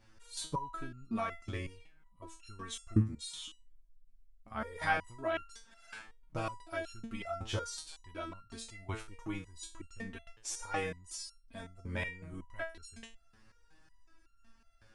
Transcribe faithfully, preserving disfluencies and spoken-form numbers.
spoken lightly of jurisprudence. I had the right, but I should be unjust did I not distinguish between this pretended science and the men who practice it.